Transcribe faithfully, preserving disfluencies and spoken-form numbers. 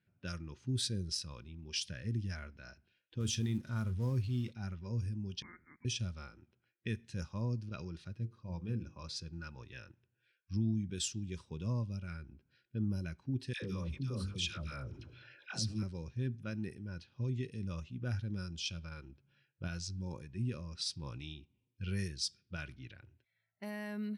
در نفوس انسانی مشتعل گردد تا چنین ارواحی ارواح مجرد شوند، اتحاد و الفت کامل حاصل نمایند، روی به سوی خدا آورند، به ملکوت الهی داخل شوند، از مواهب و نعمتهای الهی بهره مند شوند و از مائده آسمانی رزق برگیرند.